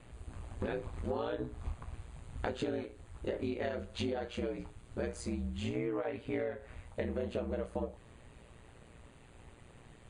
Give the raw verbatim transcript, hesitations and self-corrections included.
And one, actually, yeah, E, F, G actually. Let's see, G right here, and eventually I'm gonna fall.